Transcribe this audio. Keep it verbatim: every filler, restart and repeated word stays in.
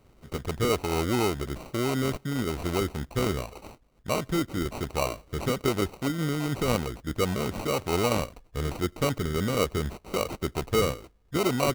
but prepare for a world that is four million years away from chaos. My Patriot Supply has helped over three million families become more self-reliant, and is the company Americans trust to prepare. Go to my